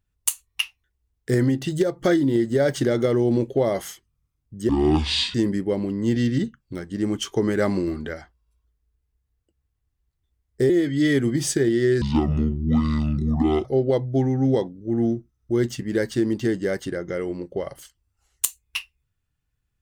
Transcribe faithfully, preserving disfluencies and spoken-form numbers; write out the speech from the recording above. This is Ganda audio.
Emiti gya payini egya kiragala omukwafu gyasimbibwa mu nnyiriri nga giri mu kikomera munda. Ebyeru biseeyeeza mu bwengula obwa bbululu waggulu w'ekibira ky'emiti egya kiragala omukwafu.